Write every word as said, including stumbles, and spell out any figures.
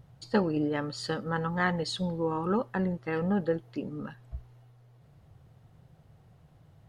Sta Williams, ma non ha nessun ruolo all'interno del team.